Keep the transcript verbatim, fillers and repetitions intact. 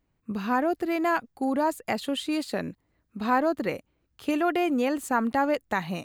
ᱵᱷᱟᱨᱚᱛ ᱨᱮᱱᱟᱜ kurash association Bharat ᱨᱮ ᱠᱷᱮᱞᱚᱸᱰ ᱮ ᱧᱮᱞ ᱥᱟᱢᱴᱟᱣ ᱮᱫ ᱛᱟᱦᱮᱸ ᱾